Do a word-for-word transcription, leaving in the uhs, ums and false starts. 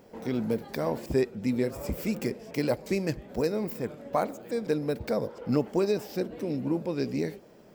Que el mercado se diversifique, que las pymes puedan ser parte del mercado. No puede ser que un grupo de diez